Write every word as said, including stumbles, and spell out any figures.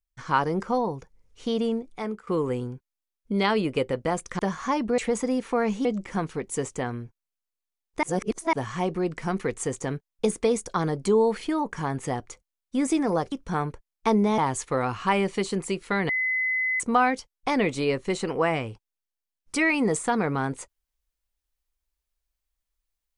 hot and cold, heating and cooling. Now you get the best the Hybrid for a heated comfort system. The Hybrid comfort system is based on a dual fuel concept, using electric pump and gas for a high-efficiency furnace. Smart, energy-efficient way. During the summer months,